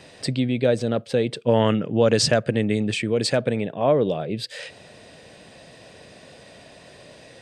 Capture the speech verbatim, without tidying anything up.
to give you guys an update on what is happening in the industry, what is happening in our lives.